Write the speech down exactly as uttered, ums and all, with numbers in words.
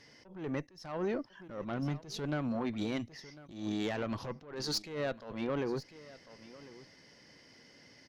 Le metes audio, normalmente suena muy bien y a lo mejor por eso es que a tu amigo le gusta.